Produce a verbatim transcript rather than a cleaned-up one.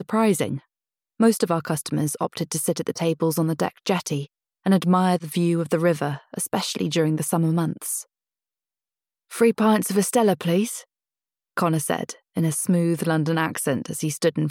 surprising. Most of our customers opted to sit at the tables on the deck jetty and admire the view of the river, especially during the summer months. "Three pints of Estella, please," Connor said in a smooth London accent as he stood in